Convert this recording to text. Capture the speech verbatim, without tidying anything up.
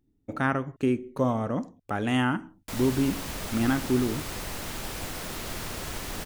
Okato ki koro pa lenga, bobi, mina kulu.